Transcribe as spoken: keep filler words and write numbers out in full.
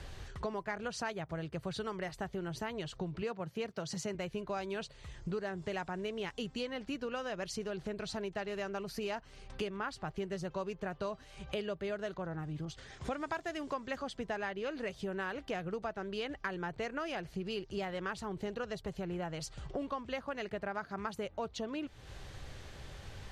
como Carlos Saya, por el que fue su nombre hasta hace unos años. Cumplió, por cierto, sesenta y cinco años durante la pandemia y tiene el título de haber sido el centro sanitario de Andalucía que más pacientes de COVID trató en lo peor del coronavirus. Forma parte de un complejo hospitalario, el regional, que agrupa también al materno y al civil y además a un centro de especialidades. Un complejo en el que trabajan más de ocho mil